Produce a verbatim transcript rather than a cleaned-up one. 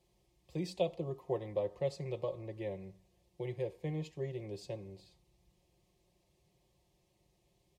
Please stop the recording by pressing the button again when you have finished reading the sentence.